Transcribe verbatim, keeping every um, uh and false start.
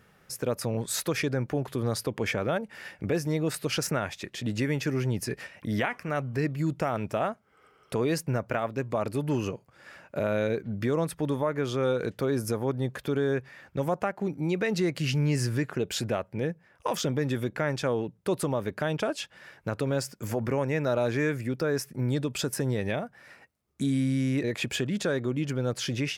stracą sto siedem punktów na sto posiadań, bez niego sto szesnaście, czyli dziewięć różnicy. Jak na debiutanta to jest naprawdę bardzo dużo. Biorąc pod uwagę, że to jest zawodnik, który no w ataku nie będzie jakiś niezwykle przydatny. Owszem, będzie wykańczał to, co ma wykańczać, natomiast w obronie na razie w Utah jest nie do przecenienia. I jak się przelicza jego liczby na trzydzieści